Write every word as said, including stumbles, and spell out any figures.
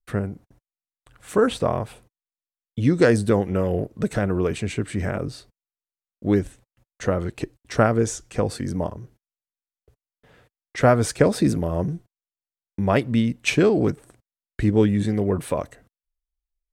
friend. First off, you guys don't know the kind of relationship she has with Travis, Travis Kelce's mom. Travis Kelce's mom might be chill with people using the word fuck.